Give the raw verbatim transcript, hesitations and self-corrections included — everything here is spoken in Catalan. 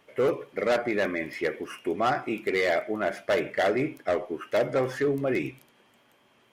tot ràpidament s'hi acostumà i creà un espai càlid al costat del seu marit.